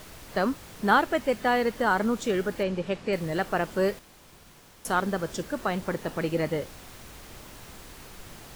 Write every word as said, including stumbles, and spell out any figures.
மொத்தம் நாற்பத்தெட்டாயிரத்து அறுநூற்று எழுபத்தைந்து ஹெக்டேர் நிலப்பரப்பு சார்ந்தவற்றுக்கு பயன்படுத்தப்படுகிறது.